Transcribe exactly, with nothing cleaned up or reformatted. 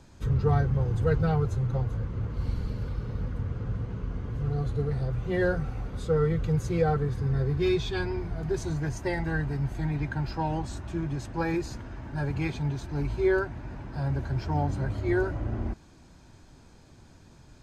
in drive modes. Right now it's in comfort. What else do we have here? So you can see obviously navigation. Uh, this is the standard Infiniti controls, two displays. Navigation display here, and the controls are here.